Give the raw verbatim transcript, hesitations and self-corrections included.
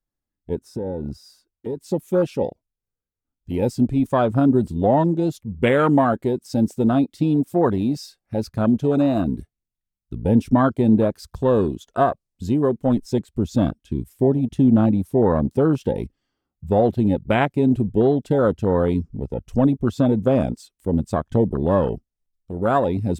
It says, it's official. The S and P five hundred's longest bear market since the nineteen forties has come to an end. The benchmark index closed up zero point six percent to forty-two ninety-four on Thursday, vaulting it back into bull territory with a twenty percent advance from its October low. The rally has